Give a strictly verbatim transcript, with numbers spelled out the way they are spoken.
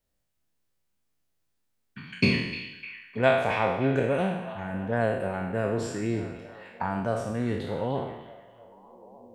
لأ، في حجوجة بقى عندها عندها بُص إيه، عندها صينية رقاق